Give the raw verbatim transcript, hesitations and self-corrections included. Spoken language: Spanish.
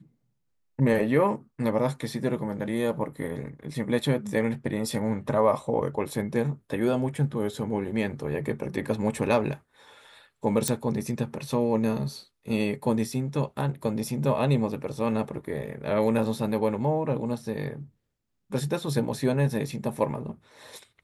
Mira, yo la verdad es que sí te recomendaría porque el, el simple hecho de tener una experiencia en un trabajo de call center te ayuda mucho en tu desenvolvimiento, ya que practicas mucho el habla. Conversas con distintas personas, eh, con distinto án- con distintos ánimos de personas, porque algunas no están de buen humor, algunas te presentan sus emociones de distintas formas, ¿no?